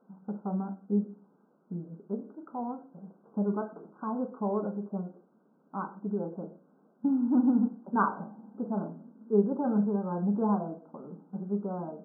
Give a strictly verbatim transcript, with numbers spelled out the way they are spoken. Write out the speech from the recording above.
Og så kommer ind i et enkelt kort. Kan du godt trække et kort og så tænke, nej, det gider jeg ikke have. Nej, det kan man ikke. Jo, det kan man sikkert godt, men det har jeg ikke prøvet. Altså det gør jeg ikke.